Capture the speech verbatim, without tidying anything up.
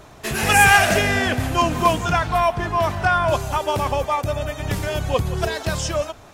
Fred, num contra-golpe mortal, a bola roubada no meio de campo, Fred acionou.